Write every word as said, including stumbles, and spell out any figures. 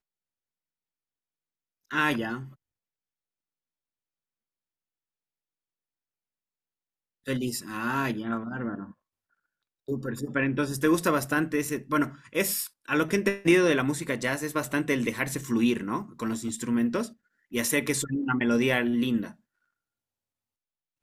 Ah, ya. Feliz. Ah, ya, bárbaro. Súper, súper. Entonces, ¿te gusta bastante ese? Bueno, es, a lo que he entendido de la música jazz, es bastante el dejarse fluir, ¿no? Con los instrumentos y hacer que suene una melodía linda.